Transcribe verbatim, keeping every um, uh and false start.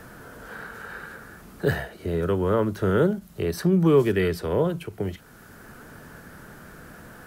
예, 여러분 아무튼 예, 승부욕에 대해서 조금